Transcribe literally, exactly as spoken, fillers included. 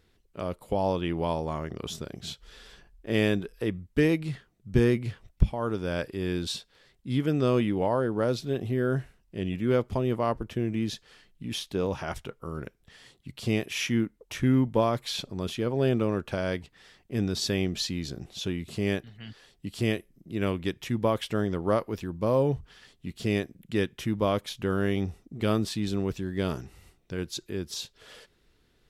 uh, quality while allowing those things. And a big, big part of that is, even though you are a resident here and you do have plenty of opportunities, you still have to earn it. You can't shoot two bucks unless you have a landowner tag in the same season. So you can't, mm-hmm. you can't, you know, get two bucks during the rut with your bow. You can't get two bucks during gun season with your gun. It's, it's,